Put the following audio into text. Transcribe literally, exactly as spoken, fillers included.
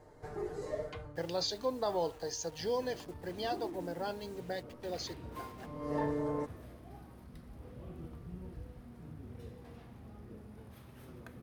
Per la seconda volta in stagione fu premiato come running back della settimana.